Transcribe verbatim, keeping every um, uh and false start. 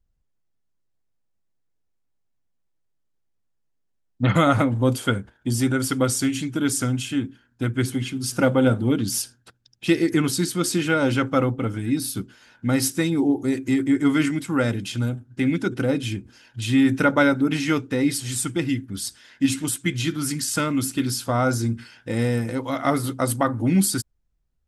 Boto fé. Isso aí deve ser bastante interessante ter a perspectiva dos trabalhadores. Que eu eu não sei se você já, já parou para ver isso, mas tem o, eu, eu, eu vejo muito Reddit, né? Tem muita thread de trabalhadores de hotéis de super ricos. E, tipo, os pedidos insanos que eles fazem, é, as, as bagunças.